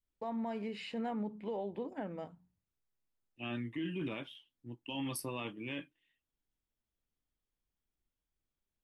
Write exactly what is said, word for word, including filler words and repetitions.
yaşına mutlu oldular mı? Yani güldüler. Mutlu olmasalar bile